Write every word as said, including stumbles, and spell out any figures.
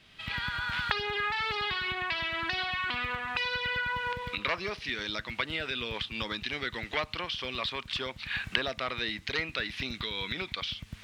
Radio Ocio, en la compañía de los noventa y nueve coma cuatro, son las ocho de la tarde y treinta y cinco minutos.